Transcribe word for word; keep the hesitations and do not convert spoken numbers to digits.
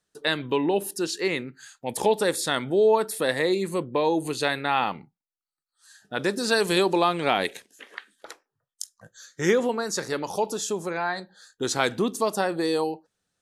en beloftes in, want God heeft zijn woord verheven boven zijn naam. Nou, dit is even heel belangrijk. Heel veel mensen zeggen, ja, maar God is soeverein, dus hij doet wat hij wil.